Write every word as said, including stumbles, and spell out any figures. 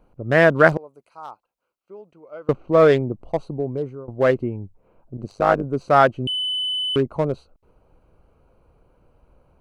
The mad rattle of the cart filled to overflowing the possible measure of waiting, and decided the sergeant's reconnaissance.